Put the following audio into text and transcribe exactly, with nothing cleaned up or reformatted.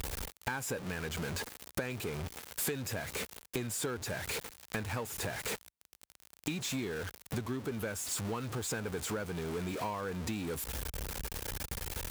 asset management, banking, fintech, insurtech, and health tech. Each year, the group invests one percent of its revenue in the R and D of